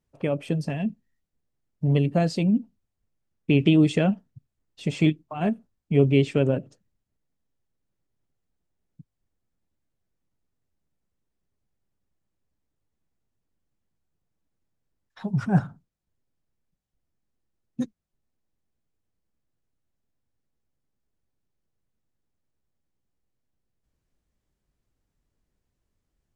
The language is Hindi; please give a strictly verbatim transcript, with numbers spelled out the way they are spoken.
आपके ऑप्शंस हैं मिल्खा सिंह, पीटी उषा, सुशील कुमार, योगेश्वर दत्त।